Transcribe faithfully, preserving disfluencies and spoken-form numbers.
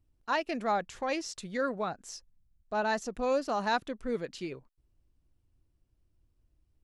I can draw twice to your once, but I suppose I'll have to prove it to you.